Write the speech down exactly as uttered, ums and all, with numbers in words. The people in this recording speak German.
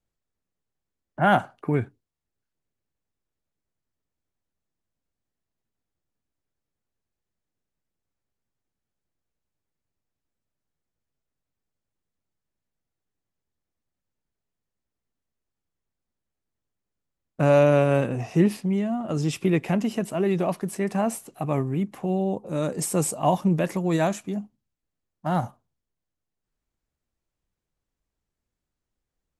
Ah, cool. Äh, hilf mir. Also die Spiele kannte ich jetzt alle, die du aufgezählt hast, aber Repo, äh, ist das auch ein Battle Royale-Spiel? Ah,